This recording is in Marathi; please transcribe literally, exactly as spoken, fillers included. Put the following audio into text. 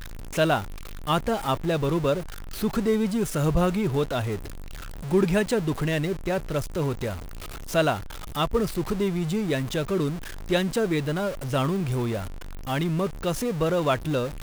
चला, आता आपल्याबरोबर सुखदेवीजी सहभागी होत आहेत. गुडघ्याच्या दुखण्याने त्या त्रस्त होत्या. चला, आपण सुखदेवीजी यांच्याकडून त्यांच्या वेदना जाणून घेऊया आणि मग कसे बरं वाटलं